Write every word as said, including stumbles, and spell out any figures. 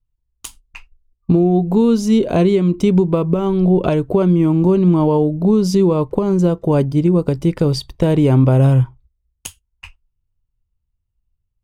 Muuguzi aliyemtibu babangu alikuwa miongoni mwa wauguzi wa kwanza kuajiriwa katika hospitali ya Mbarara.